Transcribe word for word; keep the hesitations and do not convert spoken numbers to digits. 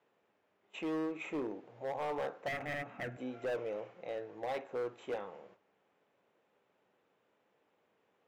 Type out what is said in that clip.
Zhu Xu, Mohammad Taha Haji Jamil, and Michael Chiang.